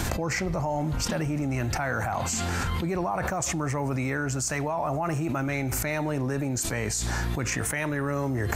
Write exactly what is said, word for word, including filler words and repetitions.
portion of the home instead of heating the entire house. We get a lot of customers over the years that say, well, I want to heat my main family living space, which your family room, your